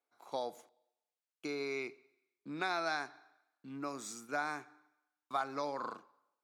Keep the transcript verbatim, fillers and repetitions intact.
Job, que nada nos da valor